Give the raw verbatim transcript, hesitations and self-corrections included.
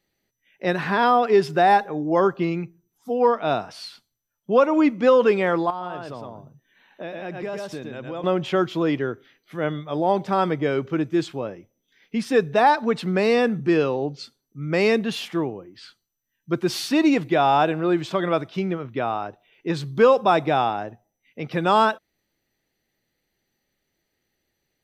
And how is that working for us? What are we building our lives on? Uh, Augustine, a well-known church leader from a long time ago, put it this way. He said, that which man builds, man destroys. But the city of God, and really he was talking about the kingdom of God, is built by God and cannot